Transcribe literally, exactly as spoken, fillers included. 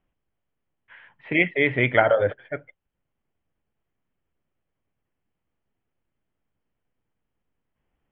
Sí, sí, sí, claro. De eso se-